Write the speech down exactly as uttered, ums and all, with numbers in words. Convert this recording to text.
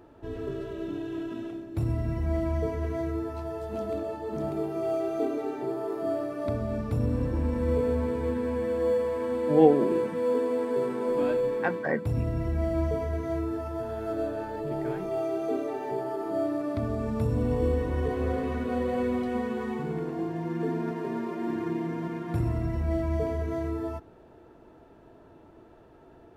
Wow. What? Apa sih? Uh, keep going.